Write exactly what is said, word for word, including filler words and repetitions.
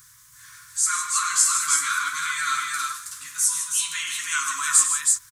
So other stuff I got, I'm gonna uh, get this little eBay thing out of the way.